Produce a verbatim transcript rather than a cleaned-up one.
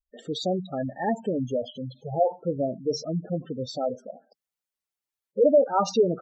for some time after ingestion to help prevent this uncomfortable side effect. What about osteonecrosis?